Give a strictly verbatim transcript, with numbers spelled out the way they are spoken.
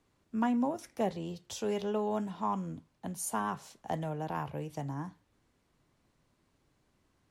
Mae modd gyrru trwy'r lôn hon yn saff yn ôl yr arwydd yna.